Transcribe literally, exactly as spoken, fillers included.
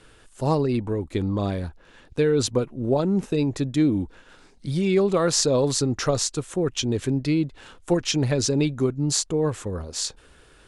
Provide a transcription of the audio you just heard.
"Folly," broke in Maia. "There is but one thing to do. Yield ourselves and trust to fortune, if indeed fortune has any good in store for us."